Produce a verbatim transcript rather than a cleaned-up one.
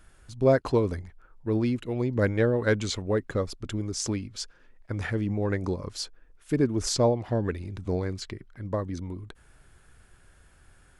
His black clothing, relieved only by narrow edges of white cuffs between the sleeves and the heavy mourning gloves, fitted with solemn harmony into the landscape and Bobby's mood.